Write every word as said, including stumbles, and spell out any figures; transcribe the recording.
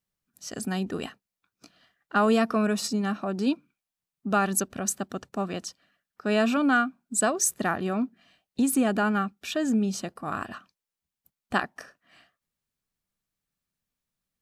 się znajduje. A o jaką roślinę chodzi? Bardzo prosta podpowiedź. Kojarzona z Australią i zjadana przez misie koala. Tak.